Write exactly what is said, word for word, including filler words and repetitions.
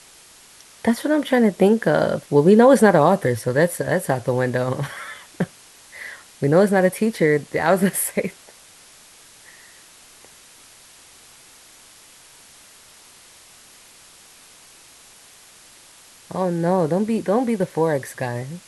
That's what I'm trying to think of. Well, we know it's not an author, so that's that's out the window. We know it's not a teacher. I was gonna say, oh no, don't be don't be the Forex guy.